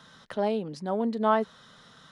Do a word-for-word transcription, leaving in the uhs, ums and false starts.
claims. No one denies